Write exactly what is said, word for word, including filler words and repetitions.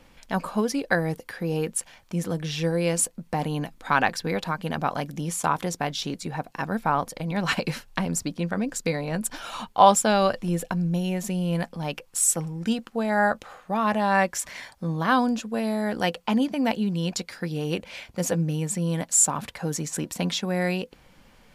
Now, Cozy Earth creates these luxurious bedding products. We are talking about like the softest bed sheets you have ever felt in your life. I'm speaking from experience. Also, these amazing like sleepwear products, loungewear, like anything that you need to create this amazing soft, cozy sleep sanctuary.